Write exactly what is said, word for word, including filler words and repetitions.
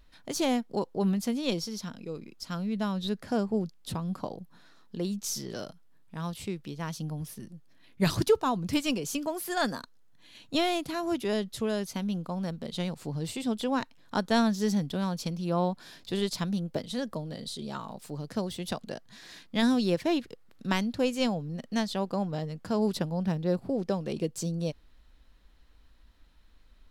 而且我我们曾经也是常有常遇到，就是客户窗口离职了，然后去别家新公司，然后就把我们推荐给新公司了呢。因为他会觉得除了产品功能本身有符合需求之外啊，当然这是很重要的前提哦，就是产品本身的功能是要符合客户需求的，然后也会蛮推荐我们那时候跟我们客户成功团队互动的一个经验。